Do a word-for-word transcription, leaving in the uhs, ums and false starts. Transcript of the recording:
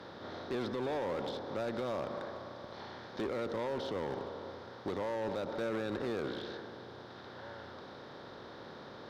is the Lord's thy God, the earth also with all that therein is.